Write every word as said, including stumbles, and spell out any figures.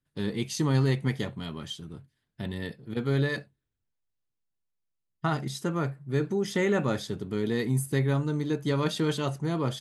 e, ekşi mayalı ekmek yapmaya başladı. Hani ve böyle ha işte bak ve bu şeyle başladı. Böyle Instagram'da millet yavaş yavaş atmaya başladı.